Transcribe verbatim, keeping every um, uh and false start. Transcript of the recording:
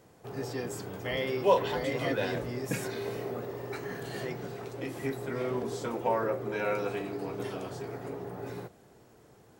It's just very, well, very heavy abuse. he, he threw so hard up in the air that he wanted to see it.